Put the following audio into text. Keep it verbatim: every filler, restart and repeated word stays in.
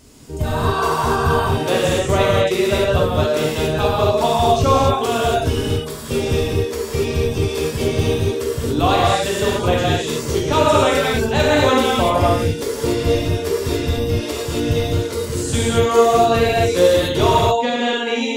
There's a great deal of comfort in a cup of hot chocolate. Life's little pleasures to cultivate with everyone you find. Sooner or later